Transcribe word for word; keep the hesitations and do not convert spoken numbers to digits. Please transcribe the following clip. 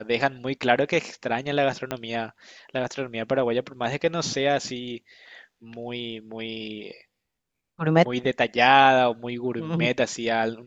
dejan muy claro que extrañan la gastronomía, la gastronomía paraguaya, por más de que no sea así muy, muy, Gourmet. muy detallada o muy Ujú. gourmet, así al-